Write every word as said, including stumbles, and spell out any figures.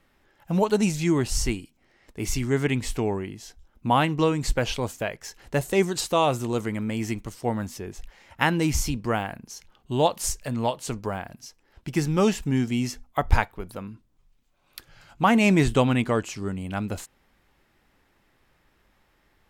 And what do these viewers see? They see riveting stories, mind-blowing special effects, their favorite stars delivering amazing performances, and they see brands. Lots and lots of brands. Because most movies are packed with them. My name is Dominic Archeruni and I'm the